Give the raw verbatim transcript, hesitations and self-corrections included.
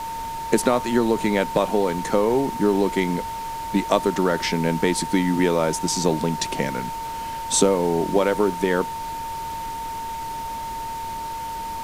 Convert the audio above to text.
it's not that you're looking at Butthole and Co. You're looking the other direction, and basically you realize this is a linked canon. So whatever their